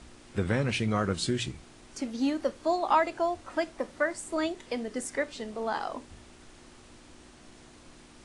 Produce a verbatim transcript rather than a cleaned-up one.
The Vanishing Art of Sushi. To view the full article, click the first link in the description below.